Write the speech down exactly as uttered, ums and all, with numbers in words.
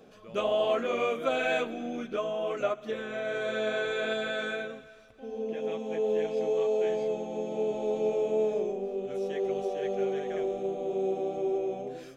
dans le verre ou dans la pierre. Oh, pierre après pierre, jour après jour, de siècle en siècle avec amour.